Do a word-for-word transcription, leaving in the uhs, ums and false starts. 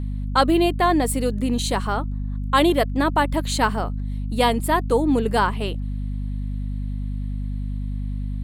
अभिनेता नसीरुद्दीन शाह आणि रत्ना पाठक शाह यांचा तो मुलगा आहे.